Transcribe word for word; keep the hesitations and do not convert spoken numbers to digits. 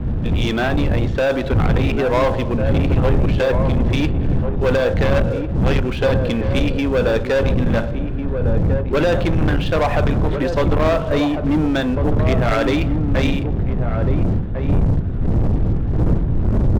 الإيمان أي ثابت عليه راغب فيه غير شاك فيه ولا كا غير شاك فيه ولا كاره له. ولكن من شرح بالكفر صدرا أي ممن أكره عليه أي